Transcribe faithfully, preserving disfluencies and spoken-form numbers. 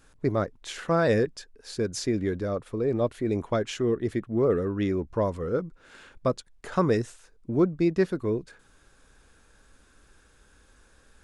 "We might try it," said Celia doubtfully, not feeling quite sure if it were a real proverb, "but cometh would be difficult."